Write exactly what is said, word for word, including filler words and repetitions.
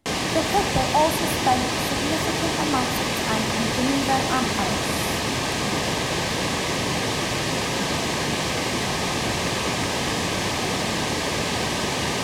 The couple also spent significant amounts of time in Geneva and Paris.